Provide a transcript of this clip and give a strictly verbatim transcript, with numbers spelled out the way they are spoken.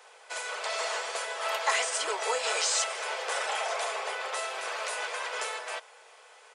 As you wish.